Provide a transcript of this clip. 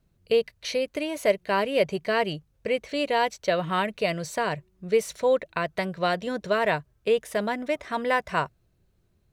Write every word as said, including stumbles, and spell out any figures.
एक क्षेत्रीय सरकारी अधिकारी, पृथ्वीराज चव्हाण के अनुसार, विस्फोट आतंकवादियों द्वारा एक समन्वित हमला था।